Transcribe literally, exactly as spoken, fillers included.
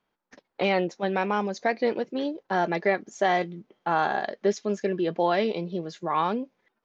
And when my mom was pregnant with me, uh, my grandpa said, uh, this one's going to be a boy, and he was wrong.